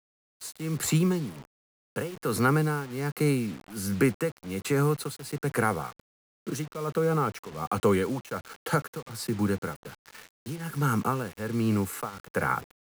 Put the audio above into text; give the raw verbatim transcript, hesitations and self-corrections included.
S tím příjmením. Prej to znamená nějaký zbytek něčeho, co se sype kravám. Říkala to Janáčková a to je úča, tak to asi bude pravda. Jinak mám ale Hermínu fakt rád.